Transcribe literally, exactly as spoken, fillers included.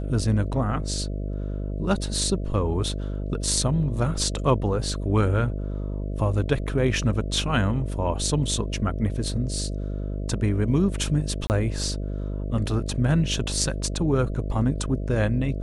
as in a glass, let us suppose that some vast obelisk were, for the decoration of a triumph or some such magnificence, to be removed from its place, and that men should set to work upon it with their naked